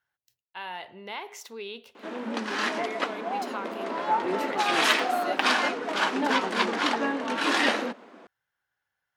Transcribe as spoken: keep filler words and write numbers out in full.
Uh, next week, we're going to be talking about nutrition specifically.